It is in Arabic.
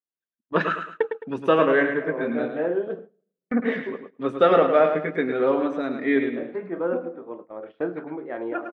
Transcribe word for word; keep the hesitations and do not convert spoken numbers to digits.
مستغرب يعني فكرة إن مستغرب بقى فكرة إن اللي هو مثلًا إيه ال الفكر بدأ فكر غلط، هو مش لازم تكون يعني